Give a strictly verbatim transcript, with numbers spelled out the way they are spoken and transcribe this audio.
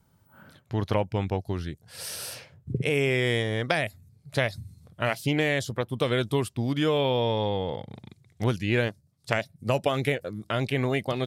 Purtroppo è un po' così. E beh, cioè, alla fine soprattutto avere il tuo studio vuol dire, cioè, dopo anche, anche noi quando